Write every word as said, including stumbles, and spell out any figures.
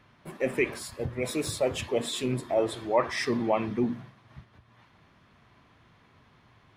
Ethics addresses such questions as what should one do?